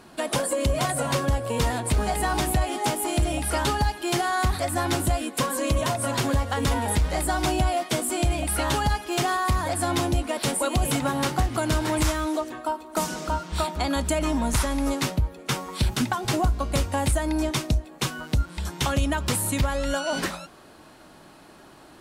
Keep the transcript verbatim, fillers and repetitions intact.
Eno teri muzanyo mpanku wako kekazanyo olina kusibalo.